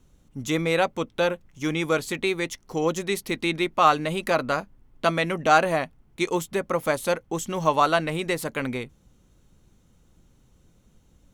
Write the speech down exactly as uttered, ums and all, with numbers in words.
ਜੇ ਮੇਰਾ ਪੁੱਤਰ ਯੂਨੀਵਰਸਿਟੀ ਵਿੱਚ ਖੋਜ ਦੀ ਸਥਿਤੀ ਦੀ ਭਾਲ ਨਹੀਂ ਕਰਦਾ, ਤਾਂ ਮੈਨੂੰ ਡਰ ਹੈ ਕਿ ਉਸ ਦੇ ਪ੍ਰੋਫੈਸਰ ਉਸ ਨੂੰ ਹਵਾਲਾ ਨਹੀਂ ਦੇ ਸਕਣਗੇ।